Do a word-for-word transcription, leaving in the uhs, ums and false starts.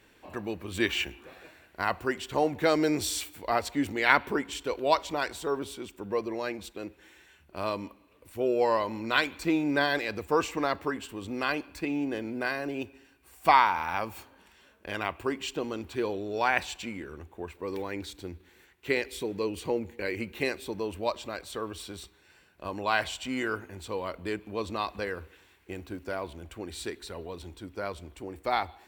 comfortable position. I preached homecomings, excuse me, I preached watch night services for Brother Langston um, for um, nineteen ninety. The first one I preached was nineteen ninety-five, and I preached them until last year. And of course, Brother Langston canceled those home. Uh, he canceled those watch night services um, last year, and so I did was not there in two thousand twenty-six. I was in two thousand twenty-five.